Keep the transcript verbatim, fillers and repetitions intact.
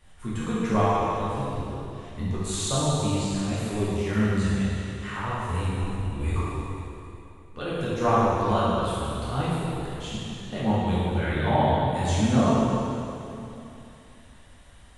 If we took a drop of healthy liquid and put some of these typhoid germs in it, how they would wiggle. But if the drop of blood was from a typhoid patient, they won't wiggle very long, as you know.